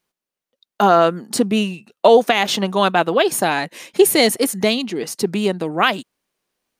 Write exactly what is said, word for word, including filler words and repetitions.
um, to be old fashioned and going by the wayside. He says it's dangerous to be in the right